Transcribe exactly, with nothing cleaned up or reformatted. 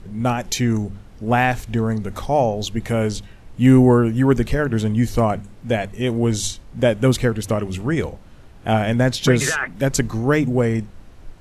not to laugh during the calls because you were you were the characters and you thought that it was that those characters thought it was real, uh, and that's just exactly. that's a great way